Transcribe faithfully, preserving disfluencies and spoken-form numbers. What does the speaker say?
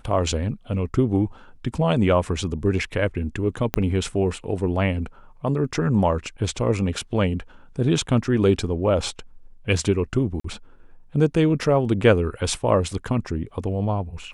Tarzan and Otubu declined the offers of the British captain to accompany his force overland on the return march, as Tarzan explained that his country lay to the west, as did Otubu's, and that they would travel together as far as the country of the Wamabos.